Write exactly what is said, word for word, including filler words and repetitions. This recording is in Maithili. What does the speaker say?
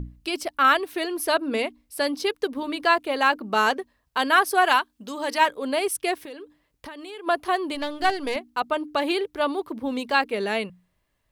किछु आन फिल्मसबमे संक्षिप्त भूमिका कयलाक बाद अनास्वरा दू हजार उन्नैस के फिल्म 'थन्नीर मथन दिनंगल'मे अपन पहिल प्रमुख भूमिका कयलनि।